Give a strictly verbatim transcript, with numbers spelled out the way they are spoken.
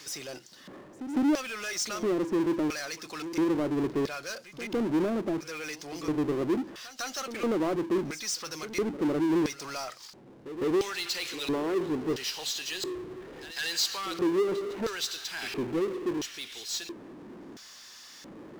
சிரியாவிலுள்ள இஸ்லாமிய அரசியல்களை அழைத்துக் கொள்ளும் தீவிரவாதிகளுக்கு எதிராக பிரிட்டன் விமான தாக்குதல்களை துவங்குவது தொடர்பில் தன் தரப்பிலுள்ள வாதத்தை பிரிட்டிஷ் பிரதமர் டேவிட் கெமரன் முன்வைத்துள்ளார்.